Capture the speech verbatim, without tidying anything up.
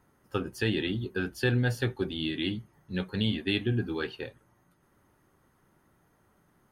Teṭṭef-d tayri d talemmast akked yiri, nekkni d ilel d wakal.